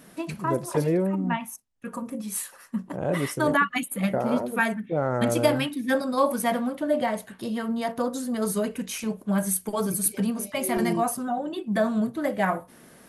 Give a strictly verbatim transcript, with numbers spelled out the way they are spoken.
A gente quase Deve não, a ser gente não faz meio. mais por conta disso. É, deve ser Não meio dá mais certo, a gente não complicado, faz. cara. Antigamente, os anos novos eram muito legais, porque reunia todos os meus oito tios com as esposas, os primos. Pensa, era um E negócio, uma unidão muito legal.